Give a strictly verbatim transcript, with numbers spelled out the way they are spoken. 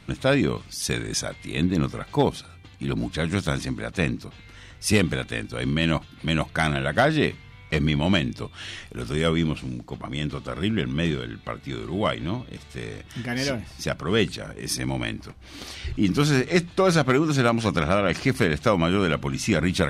el estadio se desatienden otras cosas y los muchachos están siempre atentos, siempre atentos. Hay menos, menos cana en la calle, es mi momento. El otro día vimos un copamiento terrible en medio del partido de Uruguay, ¿no? Este, se, se aprovecha ese momento. Y entonces es, todas esas preguntas se las vamos a trasladar al jefe del Estado Mayor de la Policía, Richard